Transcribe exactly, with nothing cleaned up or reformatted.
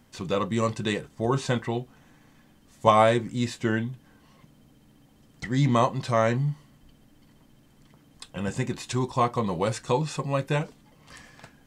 So that'll be on today at four Central, five Eastern, three Mountain Time, and I think it's two o'clock on the West Coast, something like that.